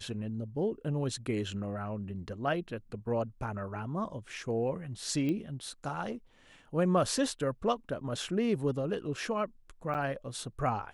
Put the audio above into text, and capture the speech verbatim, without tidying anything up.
in the boat and was gazing around in delight at the broad panorama of shore and sea and sky, when my sister plucked at my sleeve with a little sharp cry of surprise.